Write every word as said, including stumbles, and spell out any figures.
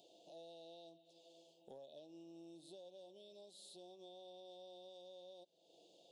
وأنزل من السماء